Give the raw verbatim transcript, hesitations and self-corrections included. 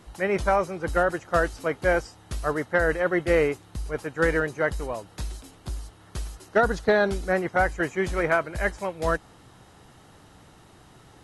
Many thousands of garbage carts like this are repaired every day with the Drader Inject-A-Weld. Garbage can manufacturers usually have an excellent warranty